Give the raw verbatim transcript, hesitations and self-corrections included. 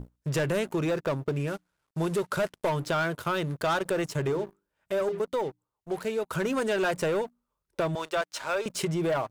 जॾहिं कुरियर कंपनीअ मुंहिंजो ख़त पहुचाइण खां इन्कार करे छॾियो ऐं उबतो मूंखे इहो खणी वञण लाइ चयो, त मुंहिंजा छह ई छिॼी विया।